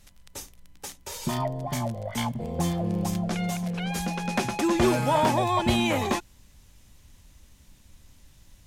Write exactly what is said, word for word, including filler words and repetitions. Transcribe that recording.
Do you want it?